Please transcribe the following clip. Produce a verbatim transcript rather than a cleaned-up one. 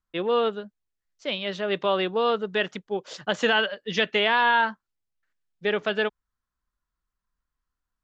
Hollywood. Sim, ias ali para Hollywood, ver tipo a cidade G T A, ver o fazer